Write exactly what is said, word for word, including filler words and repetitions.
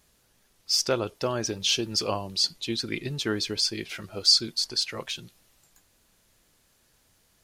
Stella dies in Shin's arms due to the injuries received from her suit's destruction.